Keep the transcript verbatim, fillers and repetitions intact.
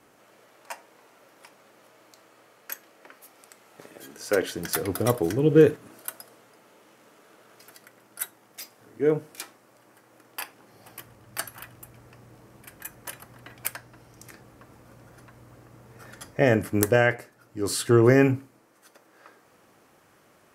And this actually needs to open up a little bit. There we go. And from the back, you'll screw in